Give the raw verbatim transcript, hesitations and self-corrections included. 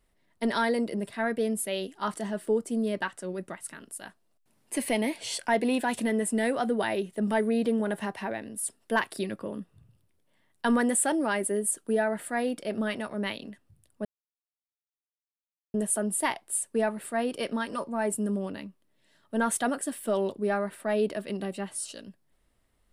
an island in the Caribbean Sea after her fourteen-year battle with breast cancer. To finish, I believe I can end this no other way than by reading one of her poems, Black Unicorn. And when the sun rises, we are afraid it might not remain. When the sun sets, we are afraid it might not rise in the morning. When our stomachs are full, we are afraid of indigestion.